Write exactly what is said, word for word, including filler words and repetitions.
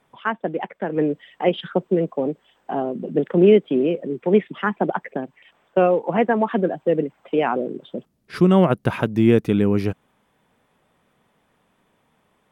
محاسبة أكثر من أي شخص منكم بالكوميونتي. البوليس محاسبة أكثر، وهذا واحد الأسباب اللي فت فيها على الشرطة. شو نوع التحديات اللي واجهت؟